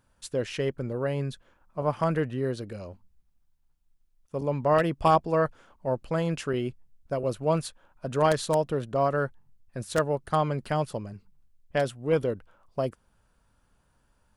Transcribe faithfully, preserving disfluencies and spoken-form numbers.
their shape in the rains of a hundred years ago. The Lombardy poplar or plane tree that was once a dry salter's daughter and several common councilmen has withered like